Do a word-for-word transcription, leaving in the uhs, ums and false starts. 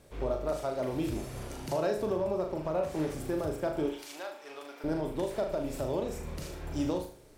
por atrás salga lo mismo. Ahora esto lo vamos a comparar con el sistema de escape original, en donde tenemos dos catalizadores y dos